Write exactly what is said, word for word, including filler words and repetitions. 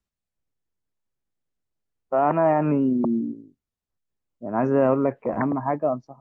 فانا يعني يعني عايز اقول لك اهم حاجه انصحك